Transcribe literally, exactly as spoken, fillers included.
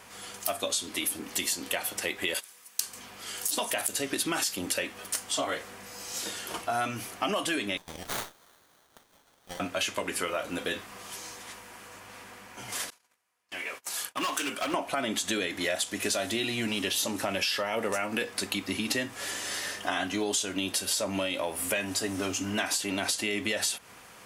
I've got some decent, decent gaffer tape here. It's not gaffer tape, it's masking tape. Sorry. Um, I'm not doing it. I should probably throw that in the bin. There we go. I'm not gonna. I'm not planning to do A B S because ideally you need a, some kind of shroud around it to keep the heat in, and you also need to some way of venting those nasty, nasty A B S